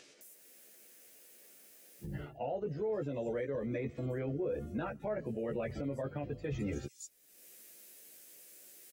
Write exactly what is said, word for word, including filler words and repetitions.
All the drawers in the Laredo are made from real wood, not particle board like some of our competition uses.